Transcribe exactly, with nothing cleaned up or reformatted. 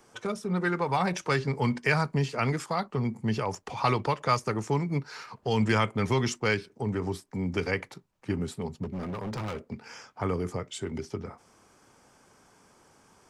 Podcast und 'ne Welle über Wahrheit sprechen. Und er hat mich angefragt und mich auf po Hallo Podcaster gefunden und wir hatten ein Vorgespräch und wir wussten direkt, wir müssen uns miteinander unterhalten. Hallo Rifat, schön bist du da.